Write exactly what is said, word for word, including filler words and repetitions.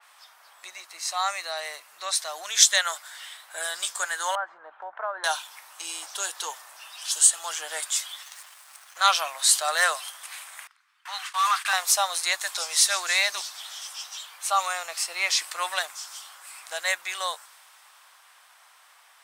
Vidite i sami da je dosta uništeno, e, niko ne dolazi, ne popravlja i to je to što se može reći. Nažalost, ali evo, Bogu hvala, kajem samo s djetetom i sve u redu, samo evo nek se riješi problem, da ne bilo